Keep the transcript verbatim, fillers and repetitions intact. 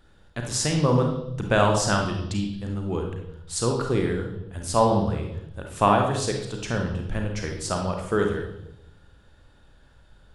At the same moment the bell sounded deep in the wood, so clear and solemnly that five or six determined to penetrate somewhat further.